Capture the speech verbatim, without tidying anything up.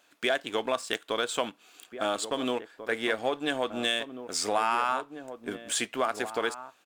piatich oblastiach, ktoré som spomenul, tak je hodne, hodne zlá situácia, v ktorej